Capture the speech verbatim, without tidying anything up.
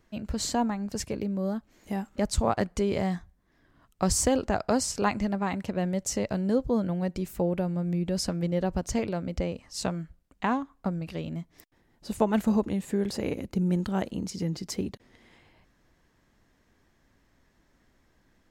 en på så mange forskellige måder. Ja. Jeg tror, at det er os selv, der også langt hen ad vejen kan være med til at nedbryde nogle af de fordomme og myter, som vi netop har talt om i dag, som er om migræne. Så får man forhåbentlig en følelse af, at det mindre er ens identitet.